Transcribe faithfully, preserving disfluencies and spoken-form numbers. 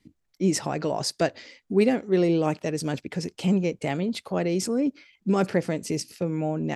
is high gloss, but we don't really like that as much because it can get damaged quite easily. My preference is for more